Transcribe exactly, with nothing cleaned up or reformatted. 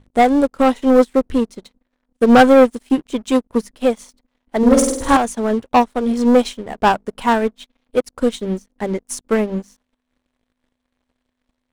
Then the caution was repeated. The mother of the future Duke was kissed, and Mister Palliser went off on his mission about the carriage, its cushions, and its springs.